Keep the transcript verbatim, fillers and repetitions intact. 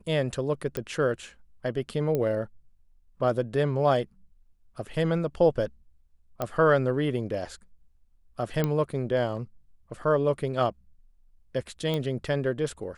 in to look at the church, I became aware, by the dim light, of him in the pulpit, of her in the reading desk, of him looking down, of her looking up, exchanging tender discourse.